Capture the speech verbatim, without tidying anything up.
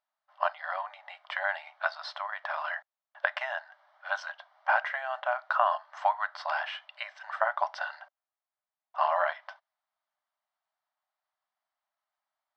on your own unique journey as a storyteller. Again, visit patreon.com forward slash Ethan Freckleton. All right.